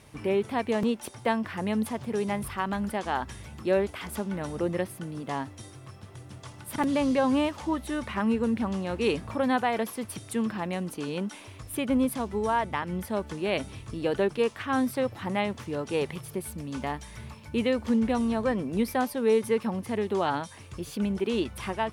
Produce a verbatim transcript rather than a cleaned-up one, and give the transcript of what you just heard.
델타 변이 집단 감염 사태로 인한 사망자가 열다섯 명으로 늘었습니다. 삼백 명의 호주 방위군 병력이 코로나 바이러스 집중 감염지인 시드니 서부와 남서부의 여덟 개 카운슬 관할 구역에 배치됐습니다. 이들 군 병력은 뉴사우스웨일즈 경찰을 도와 시민들이 자가